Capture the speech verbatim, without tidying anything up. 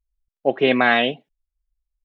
โอเคไหม